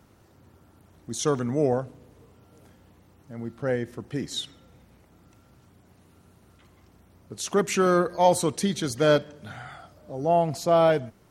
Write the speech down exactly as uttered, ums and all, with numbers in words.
We serve in war, and we pray for peace. But Scripture also teaches that alongside